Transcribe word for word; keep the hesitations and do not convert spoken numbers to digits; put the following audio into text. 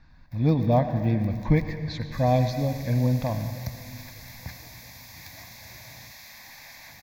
The little doctor gave him a quick, surprised look and went on.